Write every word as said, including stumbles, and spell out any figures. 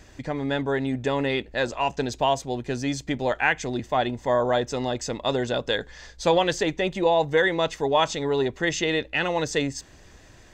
become a member and you donate as often as possible, because these people are actually fighting for our rights, unlike some others out there. So I want to say thank you all very much for watching. I really appreciate it. And I want to say